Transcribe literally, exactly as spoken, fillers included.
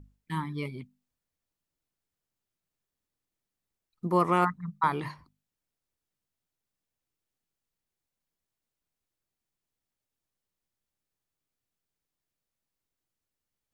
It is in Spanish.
Ah, ya, ya. Borraba las malas.